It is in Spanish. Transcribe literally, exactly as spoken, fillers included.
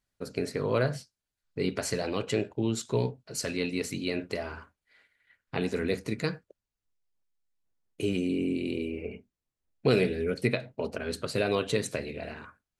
las quince horas. De ahí pasé la noche en Cusco, salí el día siguiente a, a la hidroeléctrica. Y bueno, en la hidroeléctrica otra vez pasé la noche hasta llegar a,